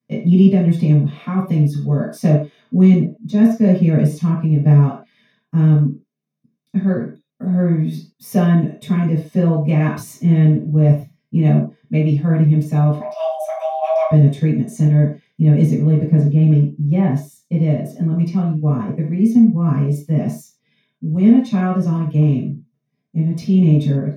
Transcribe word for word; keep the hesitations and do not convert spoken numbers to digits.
you need to understand how things work. So when Jessica here is talking about um, her her son trying to fill gaps in with, you know, maybe hurting himself in a treatment center, you know, is it really because of gaming? Yes, it is. And let me tell you why. The reason why is this. When a child is on a game, and a teenager,